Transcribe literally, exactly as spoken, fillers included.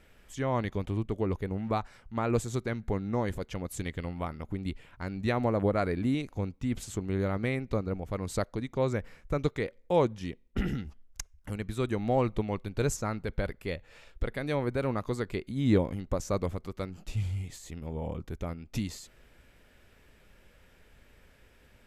contro tutto quello che non va, ma allo stesso tempo noi facciamo azioni che non vanno, quindi andiamo a lavorare lì con tips sul miglioramento, andremo a fare un sacco di cose, tanto che oggi è un episodio molto molto interessante perché perché andiamo a vedere una cosa che io in passato ho fatto tantissime volte, tantissime